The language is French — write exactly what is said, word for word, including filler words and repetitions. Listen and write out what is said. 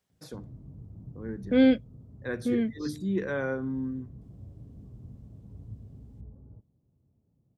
On va le dire. Mmh. Là-dessus Mmh. et aussi, hem